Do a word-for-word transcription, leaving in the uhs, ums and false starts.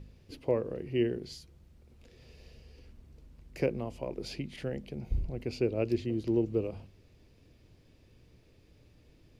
This part right here is cutting off all this heat shrink, and like I said, I just used a little bit of